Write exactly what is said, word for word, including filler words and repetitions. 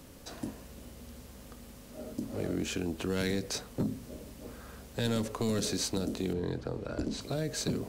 Maybe we shouldn't drag it. And of course it's not doing it on that, like so.